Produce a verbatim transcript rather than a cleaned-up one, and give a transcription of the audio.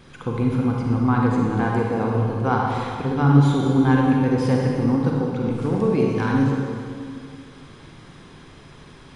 informativnog magazina Radio Beograda dva. Pred vama su u narednih pedeset minuta kulturni krugovi, izdanje za